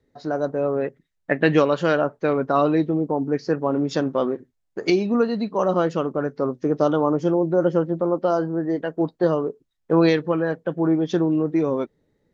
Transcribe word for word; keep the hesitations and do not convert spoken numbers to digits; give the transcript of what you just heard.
গাছ লাগাতে হবে, একটা জলাশয় রাখতে হবে, তাহলেই তুমি কমপ্লেক্সের পারমিশন পাবে। তো এইগুলো যদি করা হয় সরকারের তরফ থেকে, তাহলে মানুষের মধ্যে একটা সচেতনতা আসবে যে এটা করতে হবে, এবং এর ফলে একটা পরিবেশের উন্নতি হবে।